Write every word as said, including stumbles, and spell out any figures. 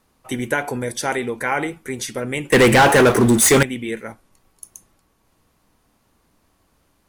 Attività commerciali locali principalmente legate alla produzione di birra.